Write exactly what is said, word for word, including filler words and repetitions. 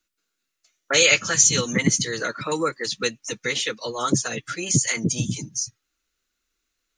Lay ecclesial ministers are co-workers with the bishop alongside priests and deacons.